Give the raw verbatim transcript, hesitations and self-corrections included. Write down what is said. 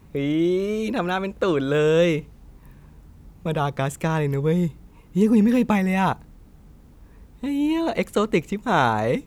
เฮ้ยทำหน้าเป็นตูดเลยมาดากัสการ์เลยนะเว้ยเฮ้ยกูยังไม่เคยไปเลยอะเฮ้ยเอ็กโซติกชิบหาย